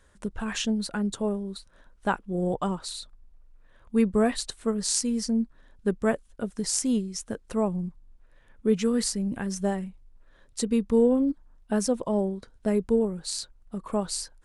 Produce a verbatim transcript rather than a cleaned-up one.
the passions and toils that wore us. We breast for a season the breadth of the seas that throng, rejoicing as they, to be borne as of old they bore us across